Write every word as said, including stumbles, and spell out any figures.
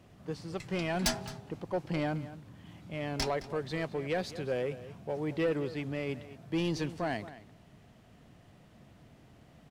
This is a pan, typical pan, and like for example yesterday, what we did was we made beans and frank.